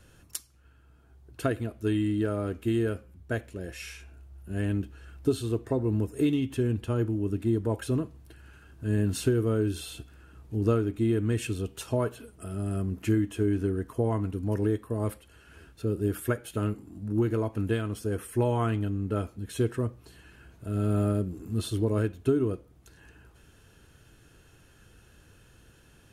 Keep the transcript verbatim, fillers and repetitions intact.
taking up the uh, gear backlash, and this is a problem with any turntable with a gearbox in it. And servos, although the gear meshes are tight um, due to the requirement of model aircraft, so that their flaps don't wiggle up and down as they're flying and uh, et cetera. Uh, this is what I had to do to it.